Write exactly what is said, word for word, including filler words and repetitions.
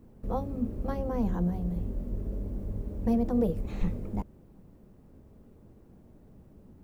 อ๋อไม่ไม่ค่ะไม่ไม่ไม่ไม่ต้องเบรก